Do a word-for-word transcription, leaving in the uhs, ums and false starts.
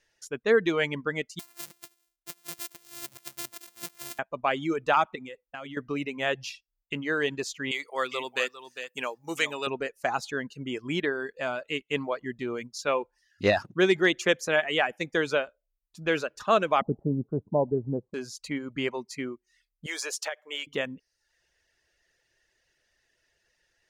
that they're doing and bring it to you. But by you adopting it, now you're bleeding edge in your industry, or a little or bit, a little bit, you know, moving you know. a little bit faster and can be a leader uh, in what you're doing. So, yeah, really great trips. And I, yeah, I think there's a there's a ton of opportunity for small businesses to be able to use this technique and